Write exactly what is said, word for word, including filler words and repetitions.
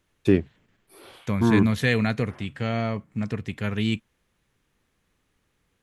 Sí. Entonces, Mm, no sé, una tortica, una tortica rica